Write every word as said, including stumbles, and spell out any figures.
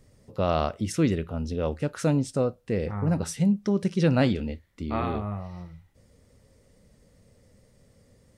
とか急いでる感じがお客さんに伝わって、これなんか戦闘的じゃないよねっていう。